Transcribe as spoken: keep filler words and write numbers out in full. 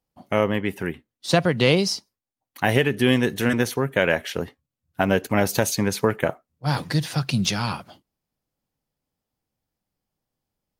Oh, uh, maybe three. Separate days? I hit it doing that during this workout, actually. And that when I was testing this workout. Wow, good fucking job.